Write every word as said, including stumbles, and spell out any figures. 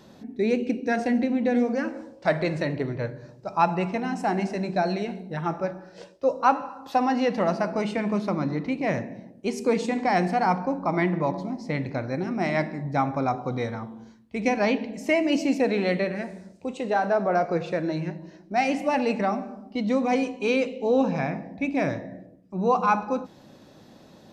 तो ये कितना सेंटीमीटर हो गया, थर्टीन सेंटीमीटर। तो आप देखें ना, आसानी से निकाल लिए यहाँ पर। तो अब समझिए, थोड़ा सा क्वेश्चन को समझिए, ठीक है। इस क्वेश्चन का आंसर आपको कमेंट बॉक्स में सेंड कर देना, मैं एक एग्जाम्पल आपको दे रहा हूँ, ठीक है, राइट। सेम इसी से रिलेटेड है, कुछ ज़्यादा बड़ा क्वेश्चन नहीं है। मैं इस बार लिख रहा हूँ कि जो भाई ए ओ है, ठीक है, वो आपको